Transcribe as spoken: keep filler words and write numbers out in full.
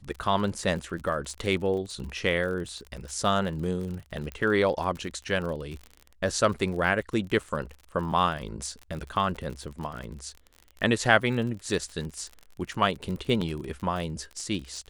The common sense regards tables and chairs and the sun and moon and material objects generally as something radically different from minds and the contents of minds, and as having an existence which might continue if minds ceased.